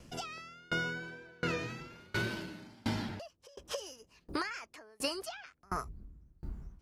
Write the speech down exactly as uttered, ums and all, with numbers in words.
まあ当然じゃ。